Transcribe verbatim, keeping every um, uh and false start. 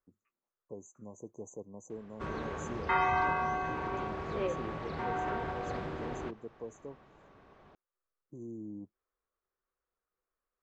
pues no sé qué hacer, no sé, no, no me decido. Quiero Sí, subir de puesto, o sea, quiero subir de puesto y